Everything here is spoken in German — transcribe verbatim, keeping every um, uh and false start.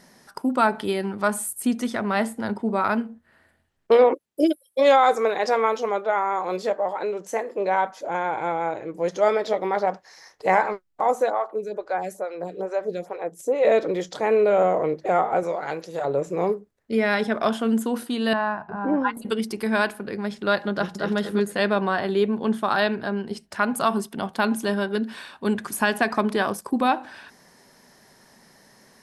Kuba gehen. Was zieht dich am meisten an Kuba an? Mm, Ja, also meine Eltern waren schon mal da und ich habe auch einen Dozenten gehabt, äh, äh, wo ich Dolmetscher gemacht habe. Der hat auch sehr oft und sehr begeistert und der hat mir sehr viel davon erzählt und die Strände und ja, also eigentlich alles, ne? Ja, ich habe auch schon so viele äh, Mhm. Reiseberichte gehört von irgendwelchen Leuten und dachte immer, ich will es selber mal erleben. Und vor allem, ähm, ich tanze auch, also ich bin auch Tanzlehrerin und Salsa kommt ja aus Kuba.